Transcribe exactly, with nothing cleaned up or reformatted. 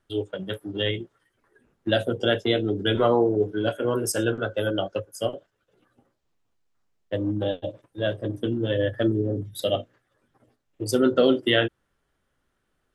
وخلفه باين. في الآخر طلعت هي المجرمة، وفي الآخر هو اللي سلمها كمان أعتقد، صح؟ كان لا كان فيلم حلو برضه بصراحة. وزي ما أنت قلت يعني